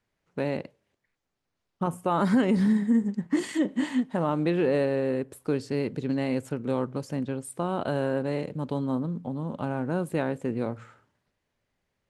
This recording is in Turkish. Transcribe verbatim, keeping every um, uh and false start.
ve hasta hemen bir e, psikoloji birimine yatırılıyor Los Angeles'ta, e, ve Madonna Hanım onu ara ara ziyaret ediyor.